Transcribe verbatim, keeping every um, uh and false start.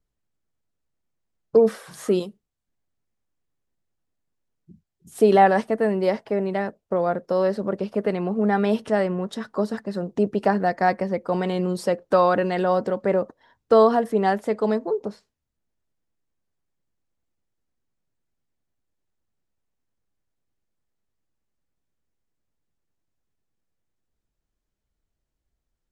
Uf, sí. Sí, la verdad es que tendrías que venir a probar todo eso porque es que tenemos una mezcla de muchas cosas que son típicas de acá, que se comen en un sector, en el otro, pero todos al final se comen juntos.